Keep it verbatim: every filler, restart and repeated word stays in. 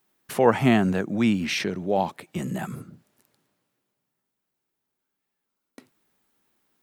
beforehand that we should walk in them.